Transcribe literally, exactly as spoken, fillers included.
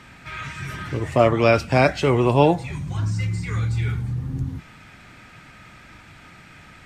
Little fiberglass patch over the hole.